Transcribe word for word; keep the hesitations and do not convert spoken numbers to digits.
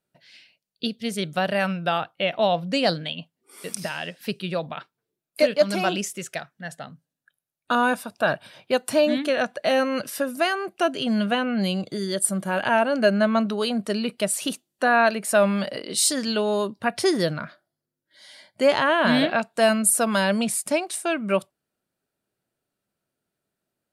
i princip varenda eh, avdelning där fick ju jobba. Förutom jag, jag den tänk... ballistiska nästan. Ja, jag fattar. Jag tänker mm. att en förväntad invändning i ett sånt här ärende, när man då inte lyckas hitta liksom kilopartierna, det är mm. att den som är misstänkt för brott